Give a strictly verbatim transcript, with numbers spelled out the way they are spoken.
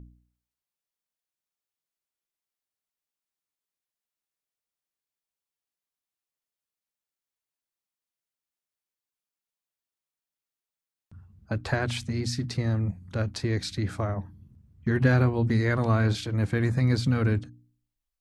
Attach the E C T M dot T X T file. Your data will be analyzed, and if anything is noted,